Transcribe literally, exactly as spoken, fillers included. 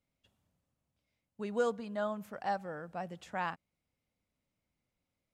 We will be known forever by the track